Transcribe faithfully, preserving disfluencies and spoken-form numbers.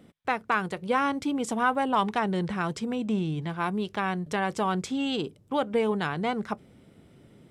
แตกต่างจากย่านที่มีสภาพแวดล้อมการเดินทางที่ไม่ดีนะคะมีการจราจรที่รวดเร็วหนาแน่นครับ